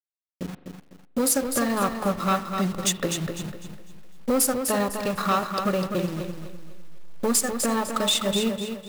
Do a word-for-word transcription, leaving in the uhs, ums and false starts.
हो सकता है आपको हाथ में कुछ पेन, हो सकता है आपके हाथ थोड़े हिले, हो सकता है आपका शरीर